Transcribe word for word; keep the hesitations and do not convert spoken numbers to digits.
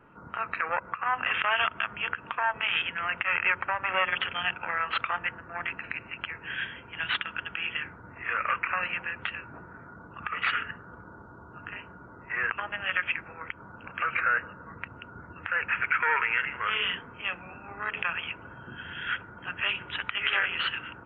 Okay, well, call me. If I don't, um, you can call me. You know, like either call me later tonight, or else call me in the morning if you think you're, you know, still going to be there. Yeah. I'll call you then too. Okay. Okay. Okay. Yeah. Call me later if you're bored. Okay. Thanks for calling anyway. Yeah. Yeah. We're, we're worried about you. Okay. So take care of yourself.